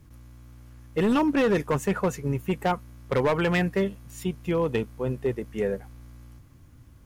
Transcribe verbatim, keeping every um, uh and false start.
El nombre del concejo significa, probablemente, "sitio de puente de piedra".